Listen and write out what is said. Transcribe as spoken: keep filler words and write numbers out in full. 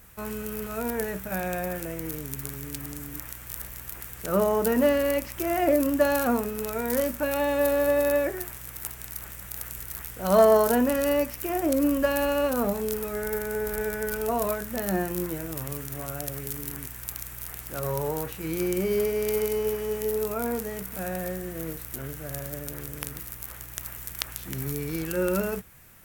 or a fair lady. So the next came down very fair. So the next came down were Lord Daniel's wife. So she were the fairest of fair. She looked